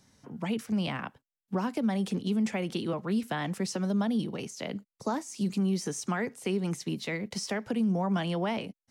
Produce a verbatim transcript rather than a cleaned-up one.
right from the app. Rocket Money can even try to get you a refund for some of the money you wasted. Plus, you can use the Smart Savings feature to start putting more money away.